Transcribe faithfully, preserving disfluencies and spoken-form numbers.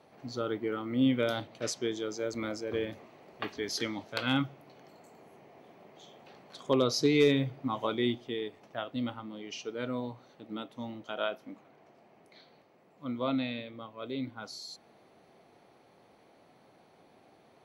زار گرامی و کسب اجازه از محضر هیئت محترم، خلاصه مقاله‌ای که تقدیم همایش شده رو خدمتون قرائت میکنم. عنوان مقاله این هست: